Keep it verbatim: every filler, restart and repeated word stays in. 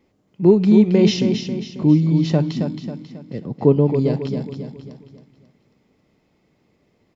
Mugi meshi, kuishaki, and okonomiyaki.